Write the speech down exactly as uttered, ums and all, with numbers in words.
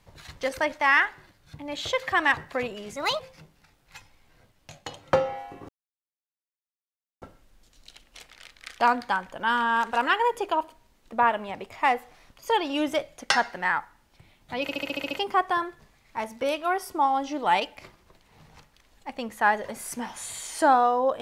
just like that, and it should come out pretty easily. Dun, dun, dun, dun. But I'm not going to take off the bottom yet because I'm just going to use it to cut them out. Now you can, you can cut them as big or as small as you like. I think size, it smells so